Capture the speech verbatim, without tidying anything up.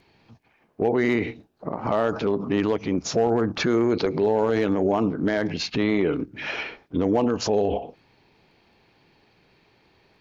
what we are to be looking forward to, the glory and the wonder, majesty and, and the wonderful